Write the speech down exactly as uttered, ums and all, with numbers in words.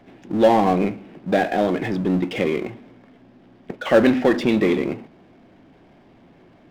long that element has been decaying. Carbon fourteen dating.